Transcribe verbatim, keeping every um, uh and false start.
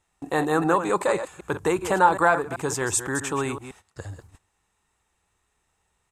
and, and they'll be okay. But they cannot grab it because they're spiritually dead.